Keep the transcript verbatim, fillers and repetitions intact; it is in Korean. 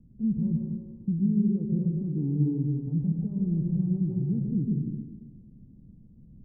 좀 더 귀 기울여 들었어도 안타까운 상황은 맞을 수 있습니다.